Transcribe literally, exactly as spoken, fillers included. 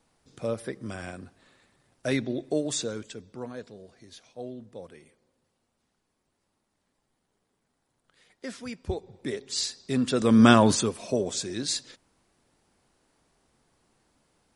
perfect man, able also to bridle his whole body. If we put bits into the mouths of horses